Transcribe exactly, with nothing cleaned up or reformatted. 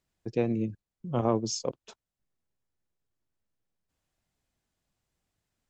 تاني. اه بالظبط.